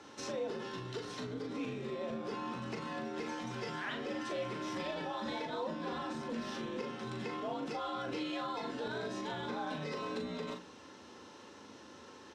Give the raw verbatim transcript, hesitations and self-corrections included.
sail through the air. I'm gonna take a trip on that old gospel ship, going far beyond the sky.